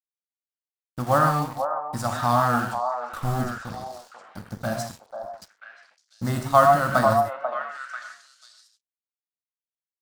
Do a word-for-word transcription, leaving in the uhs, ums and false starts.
The world is a hard, cold place at the best, made harder by the